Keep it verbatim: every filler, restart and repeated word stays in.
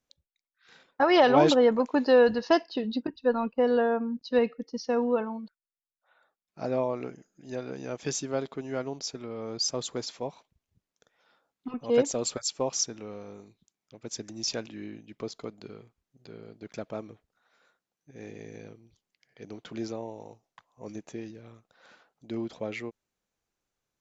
Ah oui, à Ouais, je- Londres, il y a beaucoup de, de fêtes. Tu- du coup, tu vas dans quel, euh, tu vas écouter ça où à Londres? alors le- il y a, le- il y a un festival connu à Londres, c'est le South West Four. En fait, Ok. South West Four, c'est le, en fait, c'est l'initiale du, du postcode de, de, de Clapham. Et, euh, et donc tous les ans, en, en été, il y a deux ou trois jours.